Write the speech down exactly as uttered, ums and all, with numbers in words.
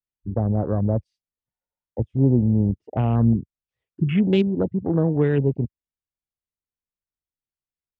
down that realm. That's that's really neat. Um, could you maybe let people know where they can